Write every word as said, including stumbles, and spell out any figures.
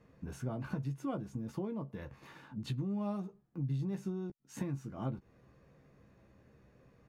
ですが、実はですね、そういうのって自分はビジネスセンスがある。